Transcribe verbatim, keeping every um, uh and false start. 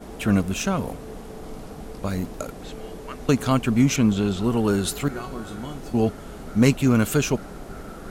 turn of the show. By uh, monthly contributions as little as three dollars a month will make you an official